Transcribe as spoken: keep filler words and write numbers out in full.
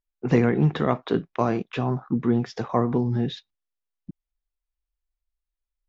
They are interrupted by John, who brings the horrible news.